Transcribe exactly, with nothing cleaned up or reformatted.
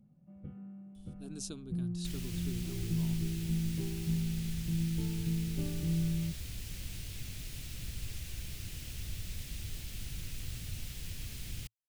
Then the sun began to struggle through and move on.